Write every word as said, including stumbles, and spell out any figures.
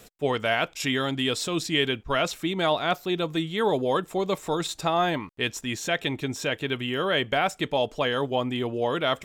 For that, she earned the Associated Press Female Athlete of the Year award for the first time. It's the second consecutive year a basketball player won the award after